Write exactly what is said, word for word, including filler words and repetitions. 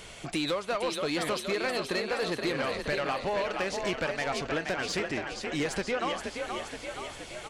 veintidós de agosto y estos cierran el treinta de septiembre. Pero Laporte es hiper mega suplente en el City. Y este tío no.